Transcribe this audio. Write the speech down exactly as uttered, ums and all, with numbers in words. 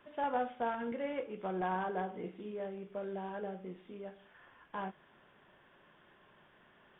echaba sangre y Palala decía, y Palala decía,